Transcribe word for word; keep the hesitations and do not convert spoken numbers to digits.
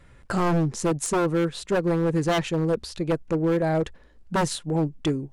"Come," said Silver, struggling with his ashen lips to get the word out. "This won't do.